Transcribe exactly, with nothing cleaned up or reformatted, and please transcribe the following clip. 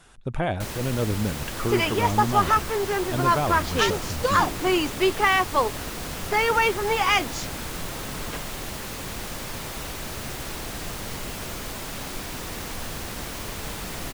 The path in another minute curved around yes, that's the what happens when people have crashes. Stop! Please, be careful. Stay away from the edge.